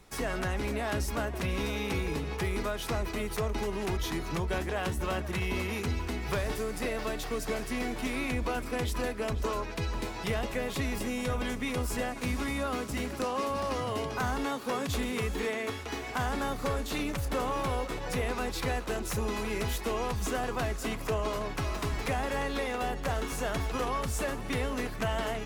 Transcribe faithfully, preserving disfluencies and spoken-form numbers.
На меня смотри, ты вошла в пятерку лучших, ну как раз, два, три. В эту девочку с картинки под хэштегом топ. Я, кажись, в нее влюбился и в ее тикток. Она хочет грейп, она хочет в топ. Девочка танцует, чтоб взорвать тикток. Королева танцев, бросок белых най.